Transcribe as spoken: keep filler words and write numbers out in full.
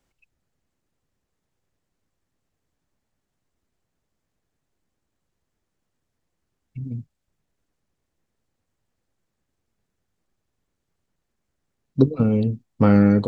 Ừ. Đúng rồi, mà